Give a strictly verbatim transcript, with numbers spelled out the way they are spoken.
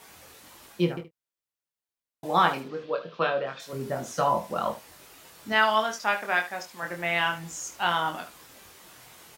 you know, aligned with what the cloud actually does solve well. Now, all this talk about customer demands, um,